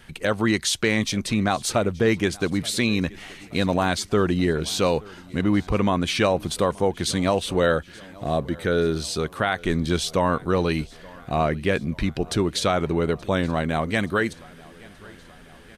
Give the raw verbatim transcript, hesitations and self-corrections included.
every expansion team outside of Vegas that we've seen in the last thirty years. So maybe we put them on the shelf and start focusing elsewhere uh, because uh, Kraken just aren't really uh, getting people too excited the way they're playing right now. Again, a great